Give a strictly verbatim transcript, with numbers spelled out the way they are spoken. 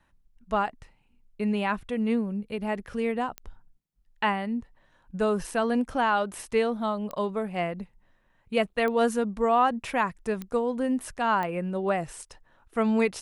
But in the afternoon it had cleared up, and, though sullen clouds still hung overhead, yet there was a broad tract of golden sky in the west, from which